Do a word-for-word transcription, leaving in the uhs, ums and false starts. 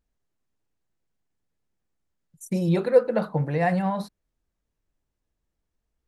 Sí, yo creo que los cumpleaños